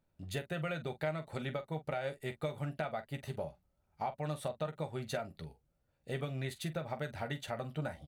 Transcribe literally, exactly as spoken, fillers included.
ଯେତେବେଳେ ଦୋକାନ ଖୋଲିବାକୁ ପ୍ରାୟ ଏକ ଘଣ୍ଟା ବାକି ଥିବ, ଆପଣ ସତର୍କ ହୋଇଯାଆନ୍ତୁ ଏବଂ ନିଶ୍ଚିତ ଭାବେ ଧାଡ଼ି ଛାଡ଼ନ୍ତୁ ନାହିଁ ।